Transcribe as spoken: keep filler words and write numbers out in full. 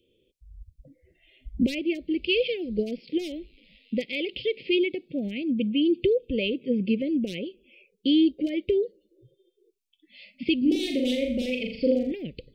By the application of Gauss' law, the electric field at a point between two plates is given by E equal to sigma divided by epsilon naught.